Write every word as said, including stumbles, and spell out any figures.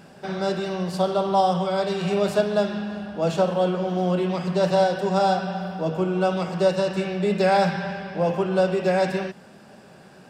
محمد صلى الله عليه وسلم وشر الأمور محدثاتها وكل محدثة بدعة وكل بدعة